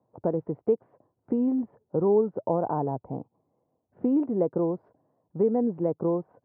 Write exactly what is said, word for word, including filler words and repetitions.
پرفسٹکس fields, rules اور آلات ہیں۔ Field lacrosse, women's lacrosse